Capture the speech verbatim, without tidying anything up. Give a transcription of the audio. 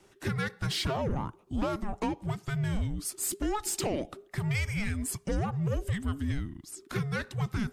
Connect the show, lather up with the news, sports talk, comedians, or movie reviews. Connect with it